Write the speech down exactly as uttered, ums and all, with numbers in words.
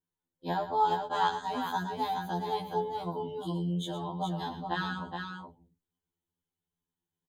有個阿伯喺粉嶺粉嶺公路見咗個銀包。